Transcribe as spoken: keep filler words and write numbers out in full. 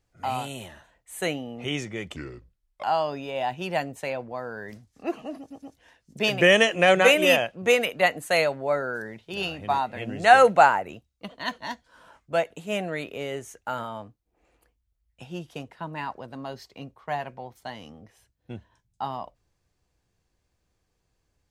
Man. Uh, scene. He's a good kid. Oh, yeah. He doesn't say a word. Bennett, Bennett? No, not Bennett, yet. Bennett doesn't say a word. He no, ain't Henry, bothering Henry's nobody. But Henry is, um, he can come out with the most incredible things. Hmm. Uh,